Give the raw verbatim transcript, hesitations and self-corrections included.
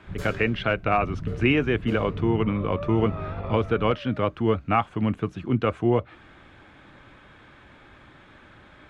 Eckhard Henscheid da. Also es gibt sehr, sehr viele Autorinnen und Autoren aus der deutschen Literatur nach fünfundvierzig und davor.